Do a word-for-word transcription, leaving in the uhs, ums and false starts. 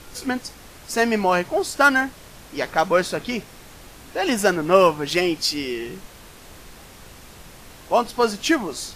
Sammy morre com o Stunner. E acabou isso aqui. Feliz ano novo, gente! Pontos positivos.